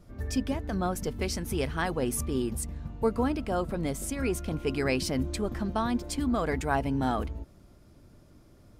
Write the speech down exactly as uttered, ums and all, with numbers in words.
To get the most efficiency at highway speeds, we're going to go from this series configuration to a combined two-motor driving mode.